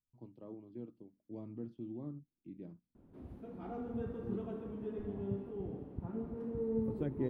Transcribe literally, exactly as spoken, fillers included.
contra uno, ¿cierto? One versus one y ya. O sea que